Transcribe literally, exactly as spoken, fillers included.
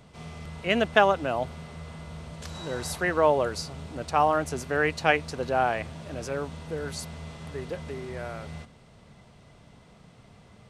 In the pellet mill, there's three rollers, and the tolerance is very tight to the die. And as there, there's the, the uh,